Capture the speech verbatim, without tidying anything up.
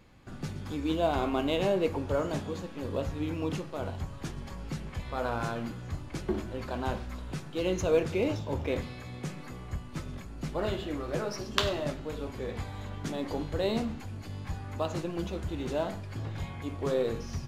Y vi la manera de comprar una cosa que nos va a servir mucho para, para el, el canal. ¿Quieren saber qué es o qué? Bueno, youtubers, este pues lo que me compré va a ser de mucha utilidad y pues